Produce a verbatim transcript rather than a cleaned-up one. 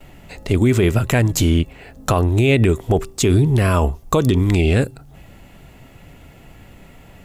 thì quý vị và các anh chị còn nghe được một chữ nào có định nghĩa?